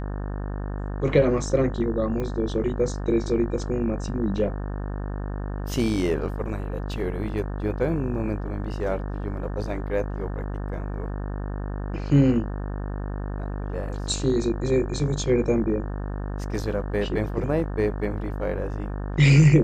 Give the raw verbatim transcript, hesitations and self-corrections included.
Porque era más tranquilo, jugábamos dos horitas, tres horitas como máximo y ya. Sí, el Fortnite era chévere. Y yo, yo también en un momento me envicié harto. Yo me la pasaba en creativo practicando, Ujú. dándole a eso. Sí, ese, ese, ese fue chévere también. Es que eso era Qué PvP en bueno. Fortnite, PvP en Free Fire, así.